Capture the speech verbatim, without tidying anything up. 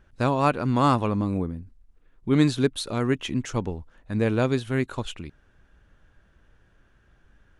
Thou art a marvel among women. Women's lips are rich in trouble, and their love is very costly.